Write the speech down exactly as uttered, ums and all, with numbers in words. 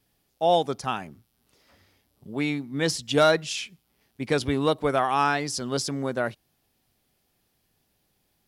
all the time. We misjudge because we look with our eyes and listen with our